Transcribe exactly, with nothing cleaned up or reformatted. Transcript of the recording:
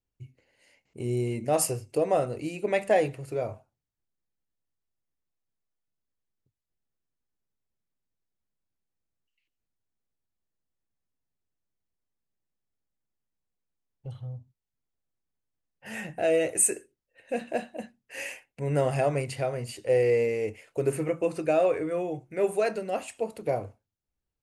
E, nossa, tô amando. E como é que tá aí em Portugal? Uhum. É, cê- Não, realmente, realmente. É, quando eu fui pra Portugal, eu- meu, meu avô é do norte de Portugal.